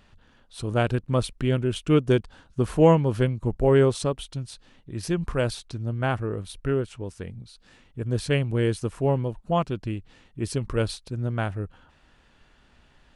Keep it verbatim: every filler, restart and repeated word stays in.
so that it must be understood that the form of incorporeal substance is impressed in the matter of spiritual things, in the same way as the form of quantity is impressed in the matter.